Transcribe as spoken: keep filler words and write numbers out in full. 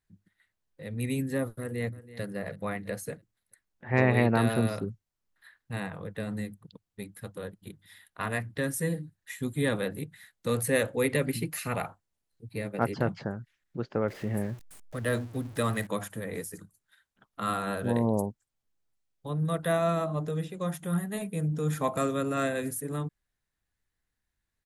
এ, Mirinja valley একটা point আছে। তো হ্যাঁ হ্যাঁ, ওইটা, নাম শুনছি। হ্যাঁ ওইটা অনেক বিখ্যাত আর কি। আর একটা আছে সুকিয়া ভ্যালি। তো হচ্ছে ওইটা বেশি খারাপ, সুকিয়া আচ্ছা ভ্যালিটা। আচ্ছা, বুঝতে পারছি, হ্যাঁ। ওটা উঠতে অনেক কষ্ট হয়ে গেছিল। আর ও, অন্যটা অত বেশি কষ্ট হয় নাই, কিন্তু সকালবেলা গেছিলাম।